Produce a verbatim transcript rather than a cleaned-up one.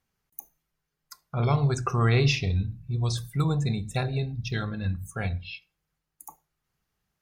Along with Croatian, he was fluent in Italian, German and French.